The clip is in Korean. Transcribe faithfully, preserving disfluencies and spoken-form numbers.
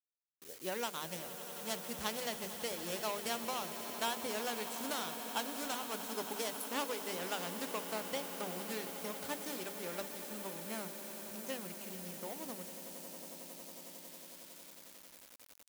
연락 안 해요. 그냥 그 당일날 됐을 때 얘가 어디 한번 나한테 연락을 주나 안 주나 한번 두고 보겠어 하고 이제 연락 안 줄 거 없다는데 너 오늘 기억하지? 이렇게 연락 주는 거 보면 굉장히 우리 규린이 너무너무 좋아요.